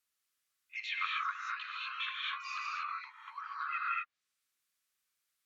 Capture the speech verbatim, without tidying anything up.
هیچ